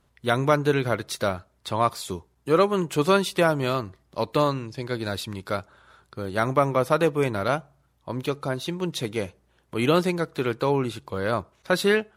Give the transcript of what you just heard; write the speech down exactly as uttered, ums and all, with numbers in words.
양반들을 가르치다. 정학수. 여러분 조선시대 하면 어떤 생각이 나십니까? 그 양반과 사대부의 나라, 엄격한 신분체계, 뭐 이런 생각들을 떠올리실 거예요. 사실